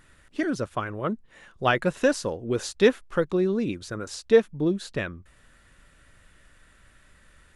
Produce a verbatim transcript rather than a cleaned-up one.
Here's a fine one. Like a thistle with stiff prickly leaves and a stiff blue stem.